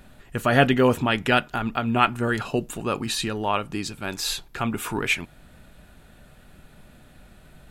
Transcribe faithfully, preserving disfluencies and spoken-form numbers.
if I had to go with my gut, I'm I'm not very hopeful that we see a lot of these events come to fruition.